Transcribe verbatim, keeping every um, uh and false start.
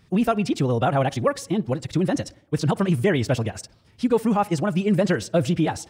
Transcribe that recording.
We thought we'd teach you a little about how it actually works and what it took to invent it, with some help from a very special guest. Hugo Fruhoff is one of the inventors of G P S.